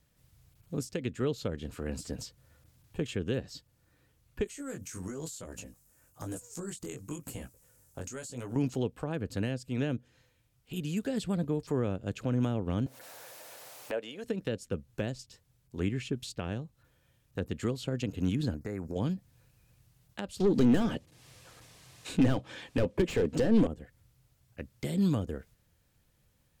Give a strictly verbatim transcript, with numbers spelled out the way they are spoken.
Let's take a drill sergeant, for instance. Picture this. Picture a drill sergeant on the first day of boot camp, addressing a room full of privates and asking them, hey, do you guys want to go for a, a twenty-mile run? Now, do you think that's the best leadership style that the drill sergeant can use on day one? Absolutely not. Now, now picture a den mother. A den mother.